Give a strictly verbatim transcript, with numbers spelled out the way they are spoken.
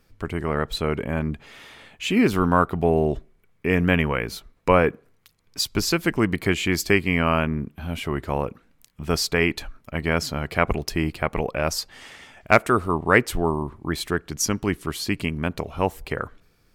particular episode, and she is remarkable in many ways, but specifically because she's taking on, how shall we call it, the state, I guess, uh, capital T, capital S, after her rights were restricted simply for seeking mental health care.